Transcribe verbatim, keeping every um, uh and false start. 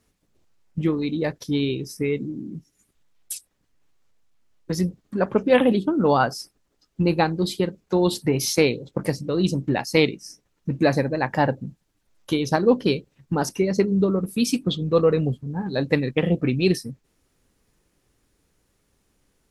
Yo diría que es el, pues el- la propia religión lo hace, negando ciertos deseos, porque así lo dicen, placeres, el placer de la carne, que es algo que más que hacer un dolor físico, es un dolor emocional, al tener que reprimirse.